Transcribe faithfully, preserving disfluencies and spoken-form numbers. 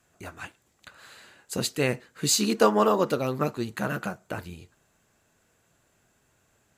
病。そして不思議と物事がうまくいかなかったり、